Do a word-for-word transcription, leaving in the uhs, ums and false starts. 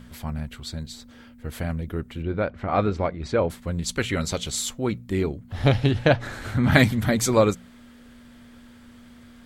financial sense for a family group to do that. For others like yourself, when you, especially on such a sweet deal, yeah, it makes a lot of